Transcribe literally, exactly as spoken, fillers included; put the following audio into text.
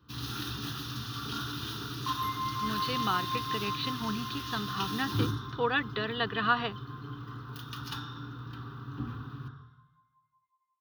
मुझे market correction होने की संभावना से थोड़ा डर लग रहा है।